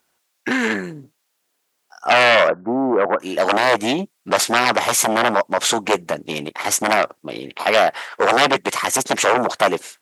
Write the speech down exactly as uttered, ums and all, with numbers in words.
آه، دي أغ الأغنية دي باسمعها باحس إن أنا م مبسوط جدًا، يعني حاسس إن أنا م يعني حاجة أغنية بت بتحسسني بشعور مختلف.